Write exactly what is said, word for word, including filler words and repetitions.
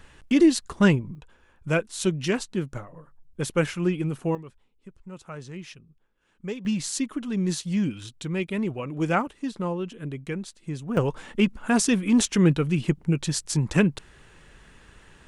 It is claimed that suggestive power, especially in the form of hypnotization, may be secretly misused to make anyone, without his knowledge and against his will, a passive instrument of the hypnotist's intent.